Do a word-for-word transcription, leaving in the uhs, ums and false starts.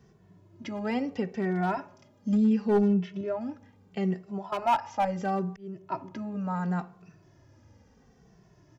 Joan Pereira, Lee Hoon Leong, and Muhamad Faisal bin Abdul Manap.